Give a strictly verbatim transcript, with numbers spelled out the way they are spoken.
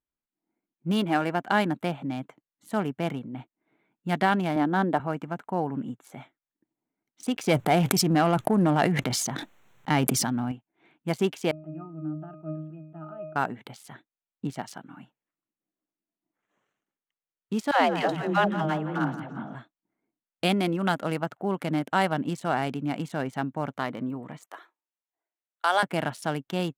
Niin he olivat aina tehneet, se oli perinne, ja Danya ja Nanda hoitivat koulun itse. Siksi, että ehtisimme olla kunnolla yhdessä, äiti sanoi, ja siksi, että jouluna on tarkoitus viettää aikaa yhdessä, isä sanoi. Isoäiti asui vanhalla juna-asemalla. Ennen junat olivat kulkeneet aivan isoäidin ja isoisän portaiden juuresta. Alakerrassa oli keittiö